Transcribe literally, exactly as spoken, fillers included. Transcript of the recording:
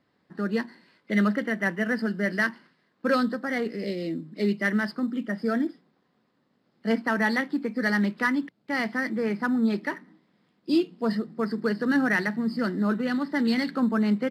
tenemos que tratar de resolverla pronto para eh, evitar más complicaciones, restaurar la arquitectura, la mecánica de esa, de esa muñeca y, pues, por supuesto, mejorar la función. No olvidemos también el componente